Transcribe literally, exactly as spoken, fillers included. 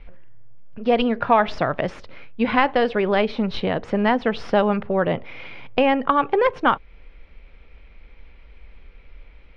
getting your car serviced. You had those relationships, and those are so important. And um, and that's not